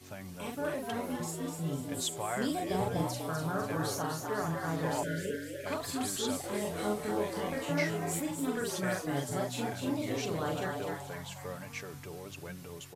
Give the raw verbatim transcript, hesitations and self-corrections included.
thing that uh, inspired me. That's firmer or softer on either side. Helps you sleep at a comfortable temperature. Sleep Number smart beds let you individualize your things, furniture, doors, windows.